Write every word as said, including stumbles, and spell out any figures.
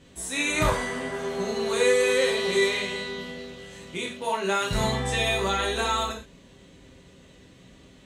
Y por la noche bailaba.